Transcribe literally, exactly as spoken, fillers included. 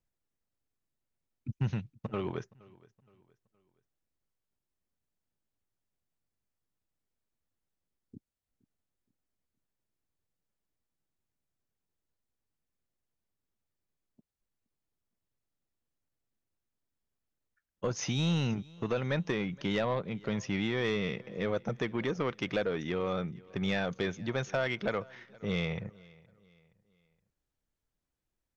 No te preocupes, no te preocupes, no te preocupes, no te preocupes. Oh, sí, totalmente, que ya hemos eh, coincidido, eh, es bastante curioso porque, claro, yo tenía, pens- yo pensaba que, claro, eh,